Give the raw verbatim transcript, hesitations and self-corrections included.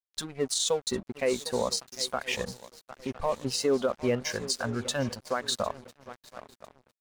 we had sorted the cave to our satisfaction, he partly sealed up the entrance and returned to Flagstaff.